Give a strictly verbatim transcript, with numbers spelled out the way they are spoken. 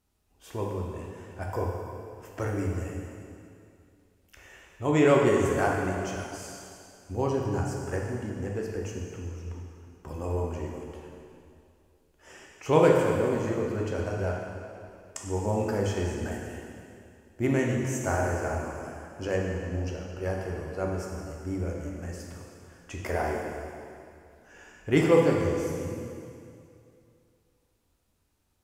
Slobodne, ako v prvý deň. Nový rok je zdravý čas. Môže v nás prebudiť nebezpečnú túžbu po novom živote. Človek svoj nový život zväčša hľadá vo vonkajšej zmene. Vymeniť staré za nové. Ženu, muža, priateľov, zamestnanie, bývanie, mesto či krajinu. Rýchlo tak je s tým.